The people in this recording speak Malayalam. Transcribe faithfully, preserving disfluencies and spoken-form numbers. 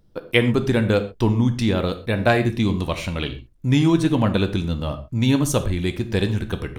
എൺപത്തിരണ്ട്, തൊണ്ണൂറ്റിയാറ്, രണ്ടായിരത്തി ഒന്ന് വർഷങ്ങളിൽ നിയോജക മണ്ഡലത്തിൽ നിന്ന് നിയമസഭയിലേക്ക് തെരഞ്ഞെടുക്കപ്പെട്ടു.